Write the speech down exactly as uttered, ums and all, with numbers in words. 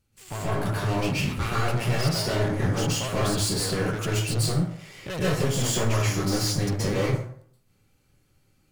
Pharmacology Podcast. I'm your host, Pharmacist Eric Christensen. And thank you so much for listening today.